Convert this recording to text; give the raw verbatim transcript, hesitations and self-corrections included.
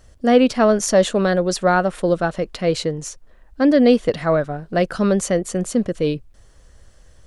Lady Talent's social manner was rather full of affectations. Underneath it, however, lay common sense and sympathy.